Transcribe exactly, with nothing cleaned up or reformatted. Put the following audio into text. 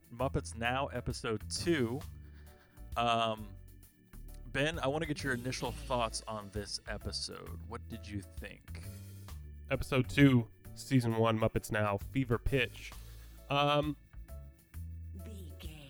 Muppets Now, episode two. Um, Ben, I want to get your initial thoughts on this episode. What did you think? Episode two, season one, Muppets Now, Fever Pitch. Um, Be gay.